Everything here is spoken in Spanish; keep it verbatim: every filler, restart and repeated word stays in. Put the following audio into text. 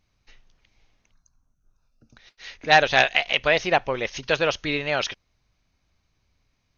Claro, o sea, eh, puedes ir a pueblecitos de los Pirineos que